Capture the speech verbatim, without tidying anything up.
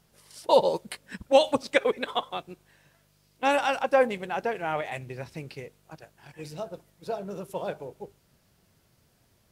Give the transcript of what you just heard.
fuck? What was going on? I, I, I don't even, I don't know how it ended. I think it, I don't know. Was that, the, was that another fireball?